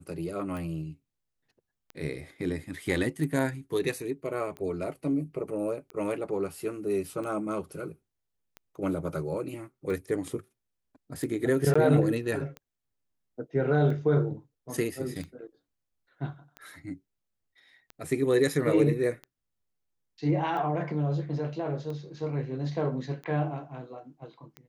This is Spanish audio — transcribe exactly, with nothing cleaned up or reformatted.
alcantarillado, no hay eh, ele- energía eléctrica y podría servir para poblar también, para promover, promover la población de zonas más australes, como en la Patagonia o el extremo sur. Así que creo La que sería tierra una buena del, idea. la, la tierra del fuego. Sí, sí, sí. Así que podría ser una buena Eh, idea. sí, ah, ahora que me lo hace pensar, claro, esas, esas regiones, claro, muy cerca a- a la- al continente